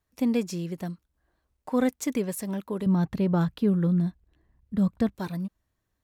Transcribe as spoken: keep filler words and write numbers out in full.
ത്തിന്റെ ജീവിതം കുറച്ച് ദിവസങ്ങൾ കൂടി മാത്രേ ബാക്കിയുള്ളൂന്ന് ഡോക്ടർ പറഞ്ഞു.